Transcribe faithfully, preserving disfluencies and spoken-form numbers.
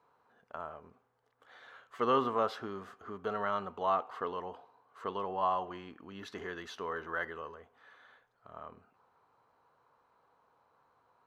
Um, for those of us who've who've been around the block for a little for a little while, we we used to hear these stories regularly. Um,